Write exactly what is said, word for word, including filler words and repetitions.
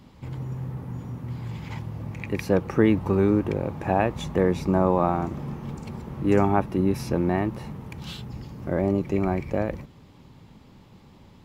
It's a pre-glued uh, patch. There's no, uh, you don't have to use cement or anything like that.